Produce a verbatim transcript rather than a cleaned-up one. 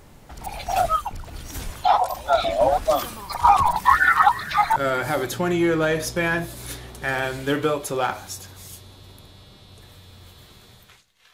Uh, have a twenty year lifespan, and they're built to last.